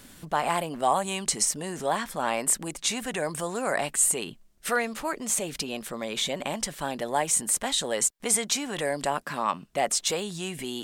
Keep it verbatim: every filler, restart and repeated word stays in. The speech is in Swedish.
by adding volume to smooth laugh lines with Juvederm Volure X C. For important safety information and to find a licensed specialist, visit Juvederm dot com. That's J U V